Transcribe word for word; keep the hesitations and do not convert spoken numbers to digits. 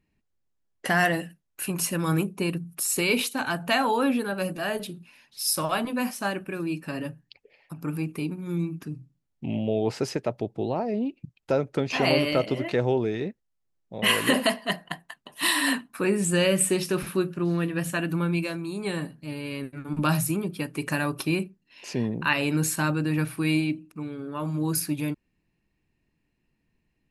Cara, fim de semana inteiro, sexta até hoje, na verdade, só aniversário pra eu ir, cara. Aproveitei muito. Moça, você tá popular, hein? Tá, tão te chamando pra tudo que é É, rolê. Olha. pois é, sexta eu fui para um aniversário de uma amiga minha, é, num barzinho que ia ter karaokê. Sim. Aí no sábado eu já fui para um almoço de